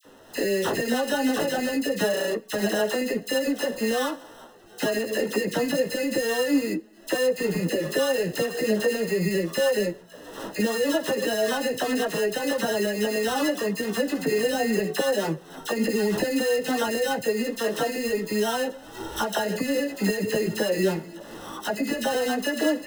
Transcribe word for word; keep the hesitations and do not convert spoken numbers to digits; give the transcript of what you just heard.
eh, se nota no solamente por, por el raconto histórico, sino por el que están presentes hoy todos sus inspectores, todos quienes son sus directores. Lo vemos porque además estamos aprovechando para lo innombrable con quien fue su primera directora, contribuyendo de esa manera a seguir forjando identidad a partir de esta historia. Así que para nosotros